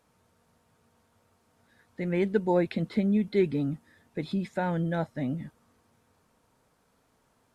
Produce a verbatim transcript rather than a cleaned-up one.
They made the boy continue digging, but he found nothing.